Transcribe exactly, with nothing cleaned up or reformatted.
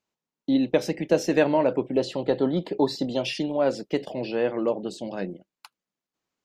Il persécuta sévèrement la population catholique aussi bien chinoise qu'étrangère lors de son règne.